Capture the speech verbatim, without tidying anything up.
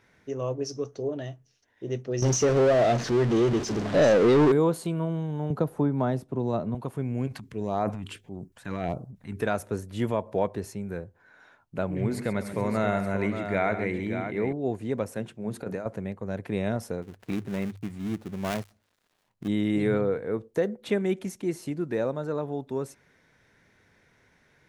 e logo esgotou, né? E depois encerrou a, a flor dele e tudo mais. É, eu, eu assim, não, nunca fui mais pro lado, nunca fui muito pro lado, tipo, sei lá, entre aspas, diva pop, assim, da, da música, mas falando na, na Lady Gaga aí, eu ouvia bastante música dela também quando era criança, clipe na M T V e tudo mais. E eu, eu até tinha meio que esquecido dela, mas ela voltou assim,